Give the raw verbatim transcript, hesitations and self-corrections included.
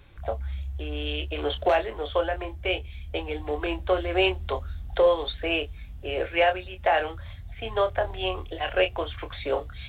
eh, en los cuales no solamente en el momento del evento todos se eh, rehabilitaron, sino también la reconstrucción.